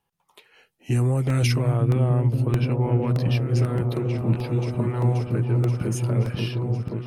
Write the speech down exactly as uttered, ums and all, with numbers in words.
یه مادر شوهر دارم خودشو با آب آتیش میزنه تا جور جور کنه و بده به پسرش.